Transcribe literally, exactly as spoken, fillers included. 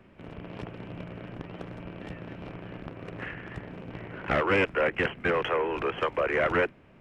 I read, I guess Bill told somebody, I read